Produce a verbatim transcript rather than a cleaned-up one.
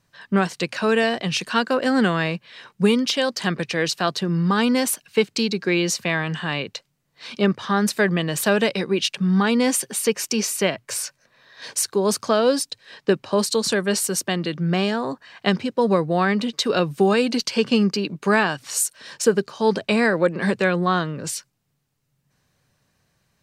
North Dakota and Chicago, Illinois, wind chill temperatures fell to minus fifty degrees Fahrenheit. In Ponsford, Minnesota, it reached minus sixty-six. Schools closed, the Postal Service suspended mail, and people were warned to avoid taking deep breaths so the cold air wouldn't hurt their lungs.